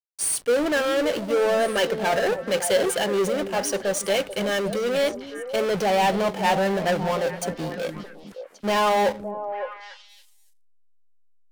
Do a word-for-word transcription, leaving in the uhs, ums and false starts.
spoon on your mica powder mixes. I'm using a popsicle stick, and I'm doing it in the diagonal pattern that I want it to be in. Now,